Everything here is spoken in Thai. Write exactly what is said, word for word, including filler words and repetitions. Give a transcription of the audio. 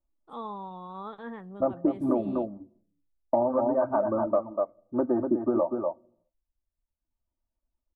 อ๋ออาหารเมืองแบบเบน้ำซุปหสิกนุ่มๆอ๋อมันมีอาหารเมืองแบบไม่เบสิกด้วยเหรอ